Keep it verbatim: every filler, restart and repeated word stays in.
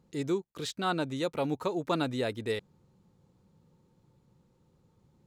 ಇದು ಕೃಷ್ಣಾ ನದಿಯ ಪ್ರಮುಖ ಉಪನದಿಯಾಗಿದೆ.